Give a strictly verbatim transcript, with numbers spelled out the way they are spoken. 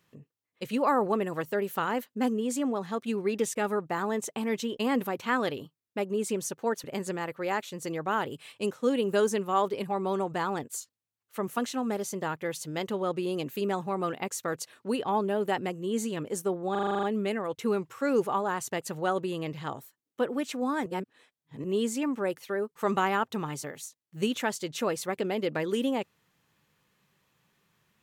If you are a woman over thirty-five, magnesium will help you rediscover balance, energy, and vitality. Magnesium supports enzymatic reactions in your body, including those involved in hormonal balance. From functional medicine doctors to mental well-being and female hormone experts, we all know that magnesium is the one mineral to improve all aspects of well-being and health. But which one? Magnesium Breakthrough from Bioptimizers, the trusted choice recommended by leading experts.